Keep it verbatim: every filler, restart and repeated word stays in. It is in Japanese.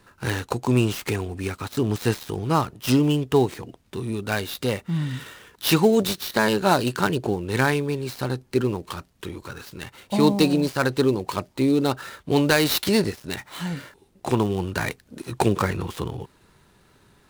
えー、国民主権を脅かす無節操な住民投票という題して、うん、地方自治体がいかにこう狙い目にされてるのかというかですね、標的にされてるのかっていうような問題意識でですね、はい、この問題、今回のその